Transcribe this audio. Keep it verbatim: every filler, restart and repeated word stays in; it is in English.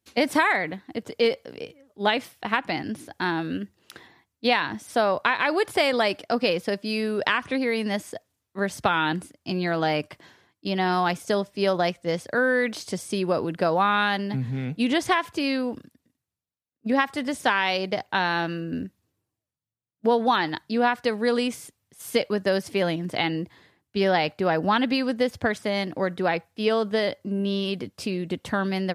It's hard. It's it, it life happens. Um, yeah. So I, I would say like, okay, so if you, after hearing this response and you're like, you know, I still feel like this urge to see what would go on. Mm-hmm. You just have to, you have to decide, um, well, one, you have to really s- sit with those feelings and be like, do I want to be with this person, or do I feel the need to determine the